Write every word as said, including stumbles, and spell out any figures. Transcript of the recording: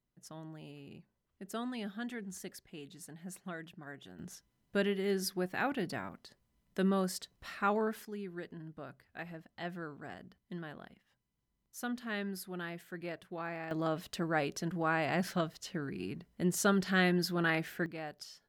It's only it's only one hundred six pages and has large margins, but it is, without a doubt, the most powerfully written book I have ever read in my life. Sometimes when I forget why I love to write and why I love to read, and sometimes when I forget